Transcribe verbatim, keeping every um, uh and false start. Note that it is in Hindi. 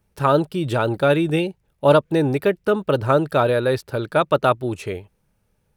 स्थान की जानकारी दें और अपने निकटतम प्रधान कार्यालय स्थल का पता पूछें।